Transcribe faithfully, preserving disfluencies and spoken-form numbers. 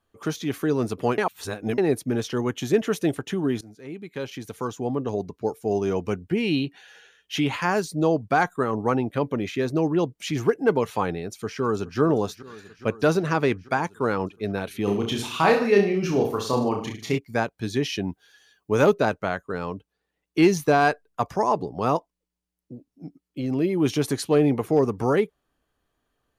Chrystia Freeland's appointment as an finance minister, which is interesting for two reasons. A, because she's the first woman to hold the portfolio, but B, she has no background running companies. She has no real, she's written about finance for sure as a journalist, but doesn't have a background in that field, which is highly unusual for someone to take that position without that background. Is that a problem? Well, Ian Lee was just explaining before the break